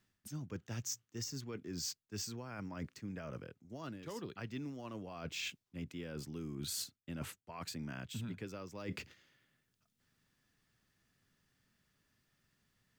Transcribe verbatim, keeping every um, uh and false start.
No, but that's this is what is this is why I'm like tuned out of it. One is totally. I didn't want to watch Nate Diaz lose in a boxing match mm-hmm. because I was like,